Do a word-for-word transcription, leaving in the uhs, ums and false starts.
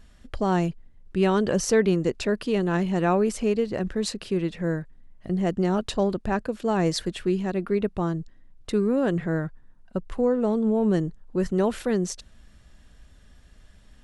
reply, beyond asserting that Turkey and I had always hated and persecuted her, and had now told a pack of lies which we had agreed upon, to ruin her, a poor lone woman with no friends